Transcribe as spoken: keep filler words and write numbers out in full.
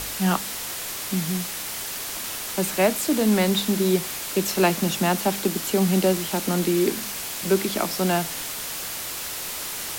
Ja. Mhm. Was rätst du den Menschen, die jetzt vielleicht eine schmerzhafte Beziehung hinter sich hatten und die wirklich auch so eine